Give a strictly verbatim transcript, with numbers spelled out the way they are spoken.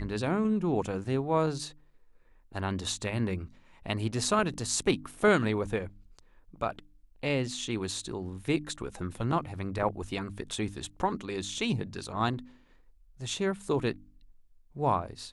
and his own daughter there was an understanding, and he decided to speak firmly with her. But as she was still vexed with him for not having dealt with young Fitzooth as promptly as she had designed, the sheriff thought it wise